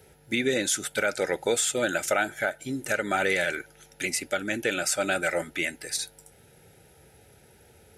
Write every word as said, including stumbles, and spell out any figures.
Vive en sustrato rocoso en la franja intermareal, principalmente en la zona de rompientes.